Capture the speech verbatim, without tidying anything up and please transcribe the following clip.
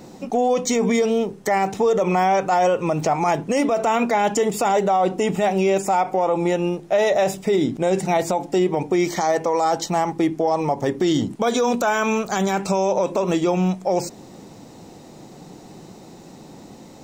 cô chia viên cà thưa đầm na đại mình chạm mạnh ní bà tam cà trên sai đòi tim nhẹ nghe xa bò miền a ét pê nơi ngày sọc ti bằng pi khai tàu la nam pi pon mà phải pi bà dùng tam anh nhà thô ô tô nội dung